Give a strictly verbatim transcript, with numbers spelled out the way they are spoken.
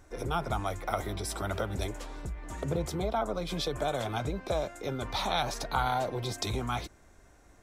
Not that I'm like out here just screwing up everything, but it's made our relationship better. And I think that in the past, I would just dig in my